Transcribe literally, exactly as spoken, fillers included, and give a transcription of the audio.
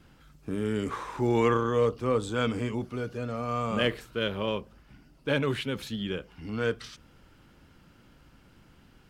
Ty churo, to zemhy upletená. Nechte ho, ten už nepřijde. Nepřijde.